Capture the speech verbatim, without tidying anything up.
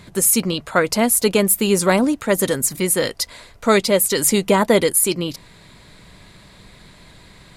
The Sydney protest against the Israeli president's visit. Protesters who gathered at Sydney